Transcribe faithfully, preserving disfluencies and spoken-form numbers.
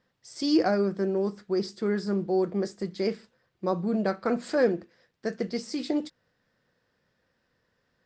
C E O of the North West Tourism Board, Mister Jeff Mabunda, confirmed that the decision to